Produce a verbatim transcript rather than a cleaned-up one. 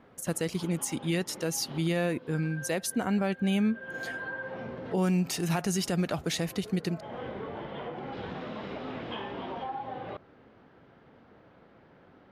tatsächlich initiiert, dass wir ähm, selbst einen Anwalt nehmen und hatte sich damit auch beschäftigt mit dem